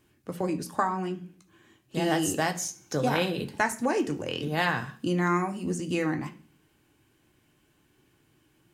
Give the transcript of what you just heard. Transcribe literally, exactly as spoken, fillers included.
before he was crawling. He, yeah, that's that's delayed. Yeah, that's way delayed. Yeah. You know, he was a year and a